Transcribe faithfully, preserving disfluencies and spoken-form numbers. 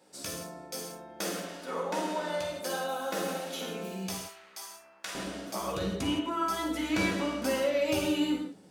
Throw away the key. Falling deeper and deeper, babe.